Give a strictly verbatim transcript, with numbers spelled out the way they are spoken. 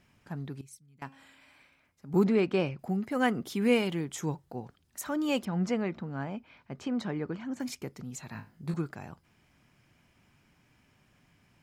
감독이 있습니다. 모두에게 공평한 기회를 주었고 선의의 경쟁을 통해 팀 전력을 향상시켰던 이 사람 누굴까요?